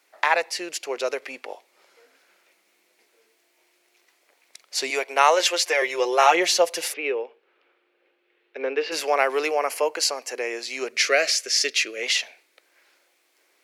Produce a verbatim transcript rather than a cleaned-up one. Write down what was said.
attitudes towards other people. So you acknowledge what's there, you allow yourself to feel, and then this is one I really want to focus on today, is you address the situation.